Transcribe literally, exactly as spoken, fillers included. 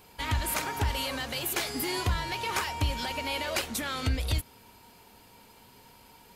I have a summer party in my basement. Do I make your heart beat like an eight oh eight drum? Is